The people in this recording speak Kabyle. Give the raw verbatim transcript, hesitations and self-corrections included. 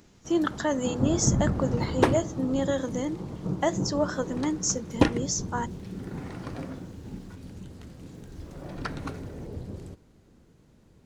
Tineqqadin-is akked lḥilat n yiɣiɣden ad ttwaxedment s ddheb yeṣfan.